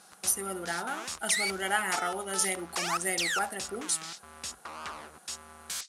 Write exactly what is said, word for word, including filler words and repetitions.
La seva durada es valorarà a raó de zero coma zero quatre punts